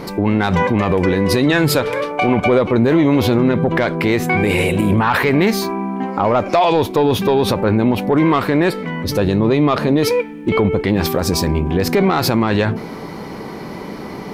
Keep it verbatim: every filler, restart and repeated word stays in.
una, una doble enseñanza. Uno puede aprender, vivimos en una época que es de imágenes. Ahora todos, todos, todos aprendemos por imágenes, está lleno de imágenes y con pequeñas frases en inglés. ¿Qué más, Amaya?